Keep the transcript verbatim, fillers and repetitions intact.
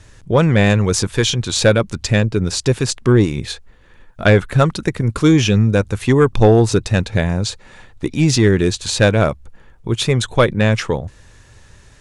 One man was sufficient to set up the tent in the stiffest breeze. I have come to the conclusion that the fewer poles a tent has, the easier it is to set up, which seems quite natural.